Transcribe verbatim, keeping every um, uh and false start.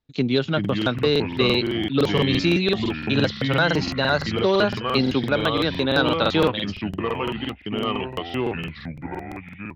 que envió es una constante de los homicidios y las personas asesinadas, todas en su gran mayoría tienen anotaciones.